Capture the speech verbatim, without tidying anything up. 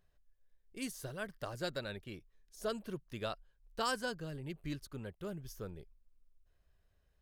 ఈ సలాడ్ తాజాదనానికి, సంతృప్తిగా, తాజా గాలిని పీల్చుకున్నట్టు అనిపిస్తోంది.